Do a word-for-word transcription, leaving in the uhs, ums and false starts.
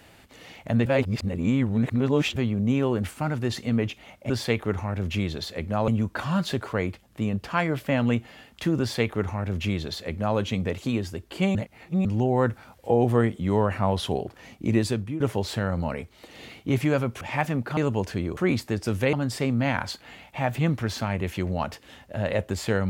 And the you kneel in front of this image and the Sacred Heart of Jesus. Acknowledge you consecrate the entire family to the Sacred Heart of Jesus, acknowledging that He is the King and Lord over your household. It is a beautiful ceremony. If you have a, have him available to you, a priest that's available and say Mass, have him preside if you want uh, at the ceremony.